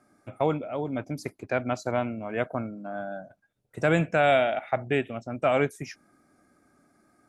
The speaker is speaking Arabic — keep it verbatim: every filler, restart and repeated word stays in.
أول أول ما تمسك كتاب مثلا وليكن آه، كتاب أنت حبيته، مثلا أنت قريت فيه